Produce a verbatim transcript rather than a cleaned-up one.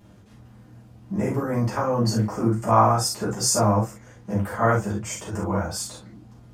Neighbouring towns include Voss to the south and Carthage to the west.